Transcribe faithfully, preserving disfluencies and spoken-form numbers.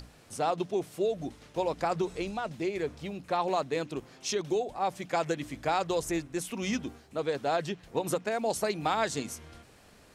por fogo colocado em madeira, que um carro lá dentro chegou a ficar danificado, ou a ser destruído, na verdade. Vamos até mostrar imagens